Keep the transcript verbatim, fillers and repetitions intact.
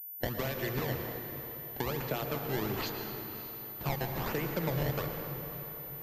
I'm glad you're here. Today's topic is how to be safe in the home.